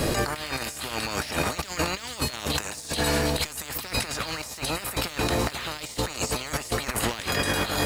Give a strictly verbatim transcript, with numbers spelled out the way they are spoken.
running in slow motion. We don't know about this because the effect is only significant at high speeds, near the speed of light.